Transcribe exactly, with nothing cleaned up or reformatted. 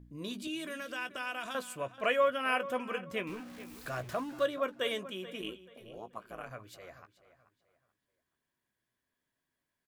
निजी ऋणदातारः स्वप्रयोजनार्थं वृद्धिं कथं परिवर्तयन्ति इति कोपकरः विषयः।